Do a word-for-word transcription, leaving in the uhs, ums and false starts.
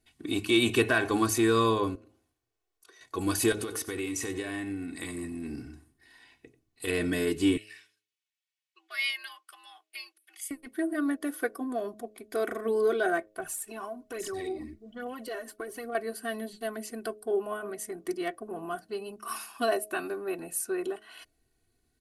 ¿Y qué, y qué tal? ¿Cómo ha sido, cómo ha sido tu experiencia ya en, en, eh, Medellín? Bueno, como en principio obviamente fue como un poquito rudo la adaptación, pero Sí. yo ya después de varios años ya me siento cómoda, me sentiría como más bien incómoda estando en Venezuela.